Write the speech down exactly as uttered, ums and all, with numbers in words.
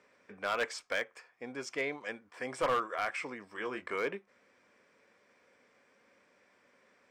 did not expect in this game, and things that are actually really good.